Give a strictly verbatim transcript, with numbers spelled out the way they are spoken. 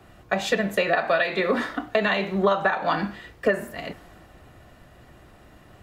I shouldn't say that, but I do. And I love that one because